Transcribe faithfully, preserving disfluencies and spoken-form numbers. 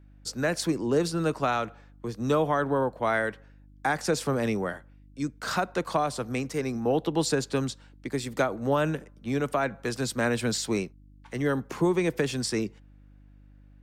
NetSuite lives in the cloud with no hardware required, access from anywhere. You cut the cost of maintaining multiple systems because you've got one unified business management suite, and you're improving efficiency